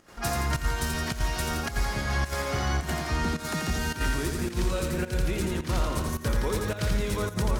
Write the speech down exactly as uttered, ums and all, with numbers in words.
Ты была крови немало, с тобой так невозможно.